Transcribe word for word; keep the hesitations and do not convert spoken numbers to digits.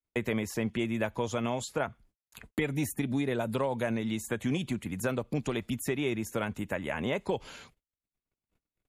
messa in piedi da Cosa Nostra per distribuire la droga negli Stati Uniti utilizzando appunto le pizzerie e i ristoranti italiani. Ecco,